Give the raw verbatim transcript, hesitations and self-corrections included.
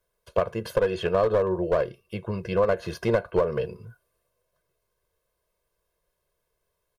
partits tradicionals a l'Uruguai i continuen existint actualment.